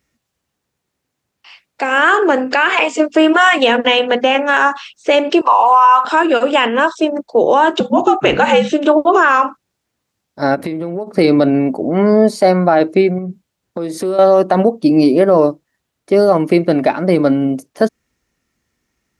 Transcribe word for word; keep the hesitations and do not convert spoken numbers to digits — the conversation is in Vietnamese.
Có, mình có hay xem phim á, dạo này mình đang ờ, xem cái bộ ờ, Khó dỗ dành á, phim của Trung Quốc á, bạn có hay phim Trung Quốc không? À, phim Trung Quốc thì mình cũng xem vài phim hồi xưa thôi, Tam Quốc diễn nghĩa rồi, chứ còn phim tình cảm thì mình thích